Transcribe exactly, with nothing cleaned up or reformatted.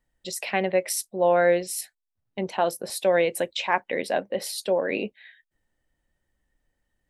just kind of explores and tells the story. It's like chapters of this story.